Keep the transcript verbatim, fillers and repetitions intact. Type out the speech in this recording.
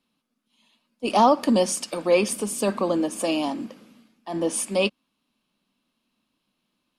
The alchemist erased the circle in the sand, and the snake